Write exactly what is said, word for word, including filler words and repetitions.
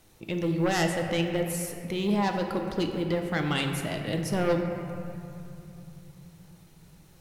in the U S, I think that's, they have a completely different mindset. And so